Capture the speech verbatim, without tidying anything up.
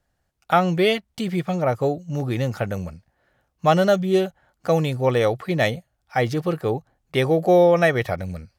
आं बे टि.भि. फानग्राखौ मुगैनो ओंखारदोंमोन, मानोना बियो गावनि गलायाव फैनाय आइजोफोरखौ देग'ग' नायबाय थादोंमोन!